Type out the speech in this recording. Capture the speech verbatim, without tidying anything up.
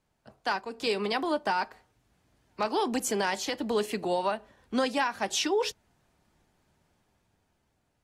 Так, окей, у меня было так. Могло быть иначе, это было фигово. Но я хочу...